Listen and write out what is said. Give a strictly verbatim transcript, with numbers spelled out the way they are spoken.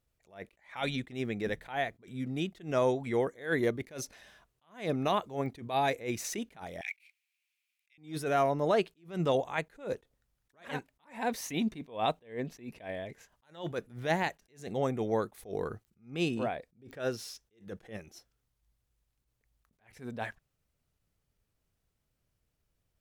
like how you can even get a kayak, but you need to know your area, because I am not going to buy a sea kayak and use it out on the lake, even though I could. Right? I, and I have seen people out there in sea kayaks. I know, but that isn't going to work for me, right? Because it depends. Back to the diaper.